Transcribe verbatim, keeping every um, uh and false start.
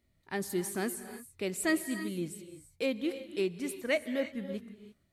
en ce sens qu'elle sensibilise, éduque et distrait le public.